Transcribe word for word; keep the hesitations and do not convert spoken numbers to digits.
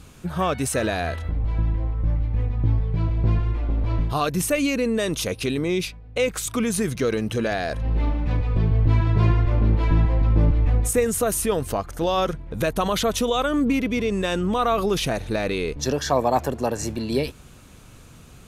Hadiseler. Hadise yerinden çekilmiş eksklüziv görüntüler. Sensasyon faktlar və tamaşaçıların bir-birindən maraqlı şərhləri. Cırıq şalvar atırdılar zibilliyə.